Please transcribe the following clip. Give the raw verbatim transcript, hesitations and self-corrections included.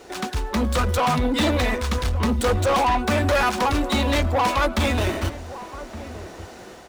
Mtoto wa mjini, mtoto wa Mbinde hapa mjini kwa makini.